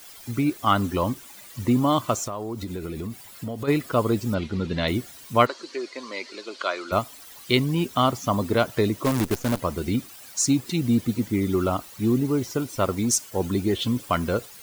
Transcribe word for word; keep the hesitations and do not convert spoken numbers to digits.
B Anglong, Dima Hasao ജില്ലകളിലും mobile coverage നൽകുന്നതിനായി വടക്ക് കിഴക്കൻ മേഖലകൾക്കായുള്ള എൻ ഇ ആർ സമഗ്ര ടെലികോം വികസന പദ്ധതി സി ടി ഡി പിക്ക് കീഴിലുള്ള യൂണിവേഴ്സൽ സർവീസ് ഒബ്ലിഗേഷൻ ഫണ്ട്